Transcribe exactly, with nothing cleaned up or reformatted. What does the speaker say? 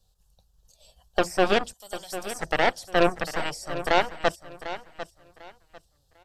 Els seients poden estar separats per un passadís central per